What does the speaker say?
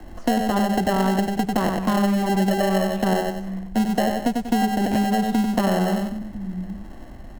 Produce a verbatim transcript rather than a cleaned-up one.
So thought of the dog as he sat cowering under the rail shrubs and set his teeth in English and sorrow.